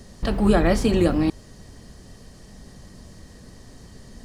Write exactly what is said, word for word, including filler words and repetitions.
แต่กูอยากได้สีเหลืองไง